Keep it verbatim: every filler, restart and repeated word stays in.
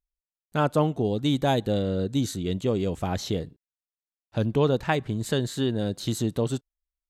那中国历代的历史研究也有发现，很多的太平盛世呢，其实都是